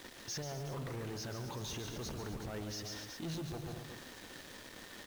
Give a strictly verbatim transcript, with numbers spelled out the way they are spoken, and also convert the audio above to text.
Ese año realizaron conciertos por el país y supongo